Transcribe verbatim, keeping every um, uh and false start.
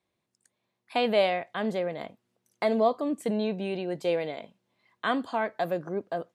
Hey there, I'm J. Renee, and welcome to New Beauty with J. Renee. I'm part of a group of